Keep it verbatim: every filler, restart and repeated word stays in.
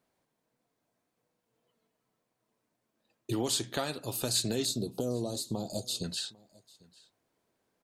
It was a kind of fascination that paralyzed my actions.